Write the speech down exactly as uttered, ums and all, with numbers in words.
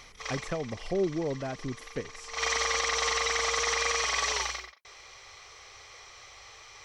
I tell the whole world that to its face.